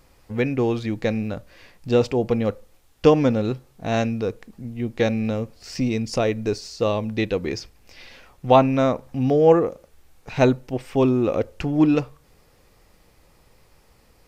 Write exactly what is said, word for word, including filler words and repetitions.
Windows, you can uh, just open your terminal and uh, you can uh, see inside this um, database. One uh, more helpful uh, tool